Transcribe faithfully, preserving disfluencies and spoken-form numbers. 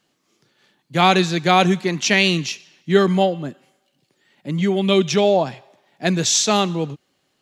God is a God who can change your moment, and you will know joy, and the sun will